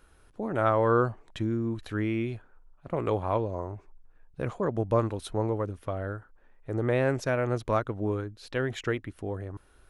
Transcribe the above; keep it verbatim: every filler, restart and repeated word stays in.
For an hour, two, three, I don't know how long, that horrible bundle swung over the fire, and the man sat on his block of wood, staring straight before him.